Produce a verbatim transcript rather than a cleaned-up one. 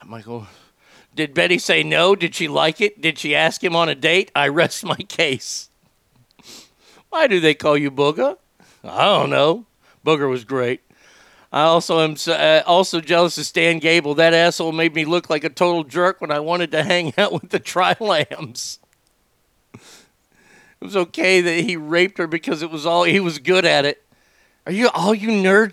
Michael, did Betty say no? Did she like it? Did she ask him on a date? I rest my case. Why do they call you Booger? I don't know. Booger was great. I also am uh, also jealous of Stan Gable. That asshole made me look like a total jerk when I wanted to hang out with the Tri-Lambs. It was okay that he raped her because it was all he was good at it. Are you all you nerds